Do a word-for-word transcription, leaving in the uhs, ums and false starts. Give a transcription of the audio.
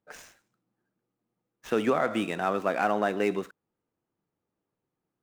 So you are vegan. I was like, I don't like labels.